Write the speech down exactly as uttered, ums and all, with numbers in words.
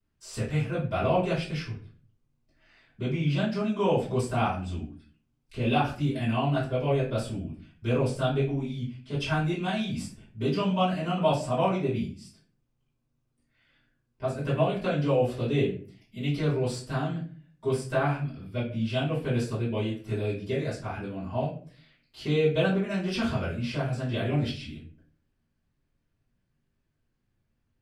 سپهر بلا گشته شد. به بیژن چنین گفت گستهم زود، که لختی عنانت بباید بسود. به رستم بگویی که چندین مایست، به جنبان عنان با سواری دویست. پس اتفاقی تا اینجا افتاده اینه که رستم گستهم و بیژن رو فرستاده با یک تعداد دیگری از پهلوان‌ها که برن ببینن اینجا چه خبره، این شهر اصلا جریانش چیه.